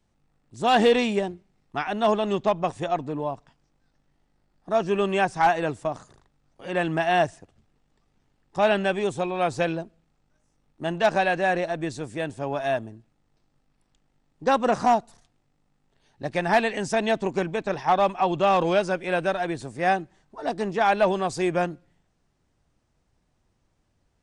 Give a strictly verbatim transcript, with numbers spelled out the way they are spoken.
ظاهريا مع أنه لن يطبق في أرض الواقع. رجل يسعى إلى الفخر وإلى المآثر. قال النبي صلى الله عليه وسلم: من دخل دار أبي سفيان فهو آمن. جبر خاطر. لكن هل الإنسان يترك البيت الحرام أو داره ويذهب إلى دار أبي سفيان؟ ولكن جعل له نصيبا